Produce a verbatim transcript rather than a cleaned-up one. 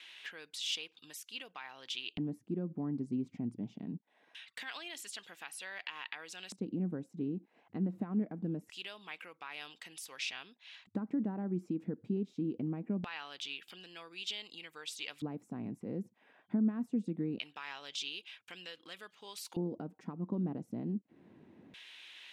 microbes shape mosquito biology and mosquito-borne disease transmission. Currently an assistant professor at Arizona State University and the founder of the Mosquito Microbiome Consortium, Doctor Data received her P H D in microbiology from the Norwegian University of Life Sciences, her master's degree in biology from the Liverpool School of Tropical Medicine,